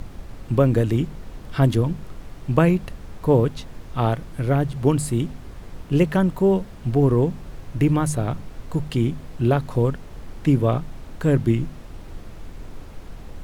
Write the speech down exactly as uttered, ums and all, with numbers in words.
ᱵᱟᱝᱜᱟᱞᱤ, ᱦᱟᱡᱚᱝ, ᱵᱟᱭᱤᱴ, ᱠᱳᱪ ᱟᱨ ᱨᱟᱡᱽᱵᱚᱝᱥᱤ ᱞᱮᱠᱟᱱ ᱠᱚ ᱵᱳᱨᱳ, ᱰᱤᱢᱟᱥᱟ, ᱠᱩᱠᱤ, ᱞᱟᱠᱷᱚᱨ, ᱛᱤᱣᱟ, ᱠᱟᱨᱵᱤ,